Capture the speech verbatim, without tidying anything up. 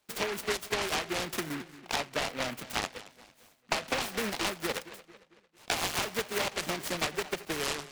told this story, I guarantee you, I've got one to top it. My point being, I get it. Uh, I get the apprehension, I get the fear.